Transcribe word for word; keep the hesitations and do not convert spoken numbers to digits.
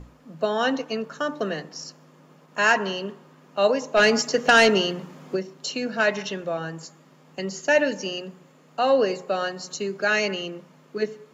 Bond in complements. Adenine always binds to thymine with two hydrogen bonds, and cytosine always bonds to guanine with